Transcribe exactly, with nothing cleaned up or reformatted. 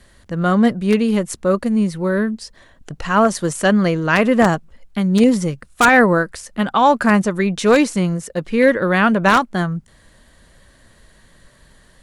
The moment Beauty had spoken these words, the palace was suddenly lighted up, and music, fireworks, and all kinds of rejoicings appeared around about them.